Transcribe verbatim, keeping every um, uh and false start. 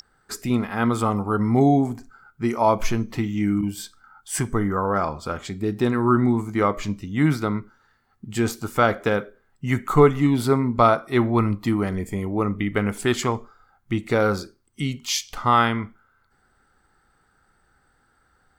sixteen, Amazon removed the option to use super U R Ls. Actually, they didn't remove the option to use them, just the fact that you could use them, but it wouldn't do anything. It wouldn't be beneficial because each time